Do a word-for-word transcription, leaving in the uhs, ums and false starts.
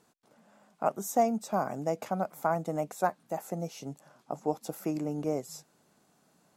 At the same time, they cannot find an exact definition of what a feeling is.